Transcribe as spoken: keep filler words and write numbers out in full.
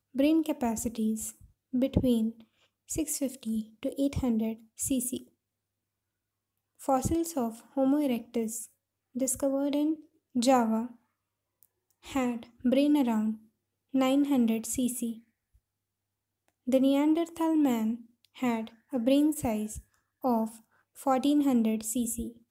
Brain capacities between six hundred fifty to eight hundred centimeters. Fossils of Homo erectus discovered in Java had brain around nine hundred centimeters. The Neanderthal man had a brain size of fourteen hundred centimeters.